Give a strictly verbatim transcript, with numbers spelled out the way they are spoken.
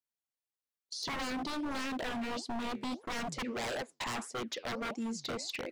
Surrounding landowners may be granted right of passage over these districts.